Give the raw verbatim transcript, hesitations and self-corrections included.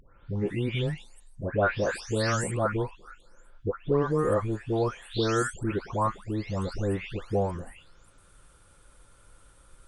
In the evening, about that staring at my book, the fervor of his voice spread through the quantities on the page before me.